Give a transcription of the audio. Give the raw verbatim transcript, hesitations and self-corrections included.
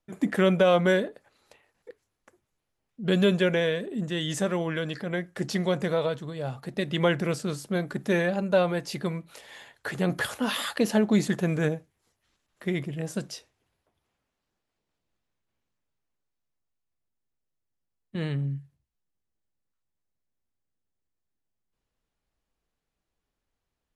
그런 다음에 몇 년 전에 이제 이사를 오려니까는 그 친구한테 가가지고 야, 그때 네 말 들었었으면 그때 한 다음에 지금 그냥 편하게 살고 있을 텐데 그 얘기를 했었지. 음,